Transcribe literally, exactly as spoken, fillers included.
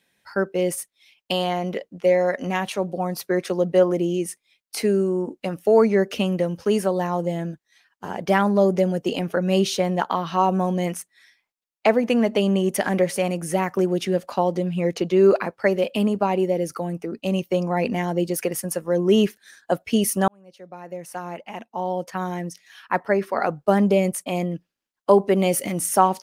purpose and their natural born spiritual abilities to and for your kingdom. Please allow them, uh, download them with the information, the aha moments, everything that they need to understand exactly what you have called them here to do. I pray that anybody that is going through anything right now, they just get a sense of relief, of peace, knowing that you're by their side at all times. I pray for abundance and openness and soft